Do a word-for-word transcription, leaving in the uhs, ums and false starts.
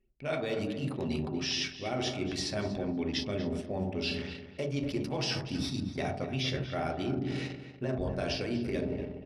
Prága egyik ikonikus, városképi szempontból is nagyon fontos, egyébként vasúti hídját, a Visegrádin lebontásra ítélt